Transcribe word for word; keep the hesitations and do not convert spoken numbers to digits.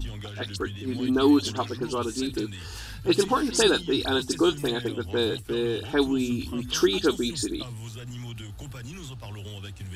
expert who knows the topic as well as you do. It's important to say that, the, and it's a good thing, I think, that the, the how we, we treat obesity